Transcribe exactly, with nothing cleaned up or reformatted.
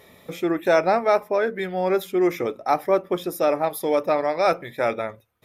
شروع کردم وقفه‌های بی‌مورد شروع شد. افراد پشت سر هم صحبتم را قطع می‌کردند.